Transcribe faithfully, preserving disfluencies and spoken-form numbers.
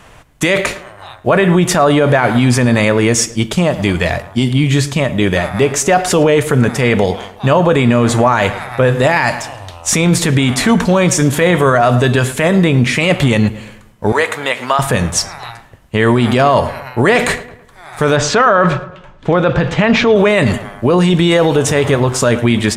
Dick, what did we tell you about using an alias? You can't do that. You, you just can't do that. Dick steps away from the table. Nobody knows why, but that seems to be two points in favor of the defending champion, Rick McMuffins. Here we go. Rick, for the serve, for the potential win. Will he be able to take it? Looks like we just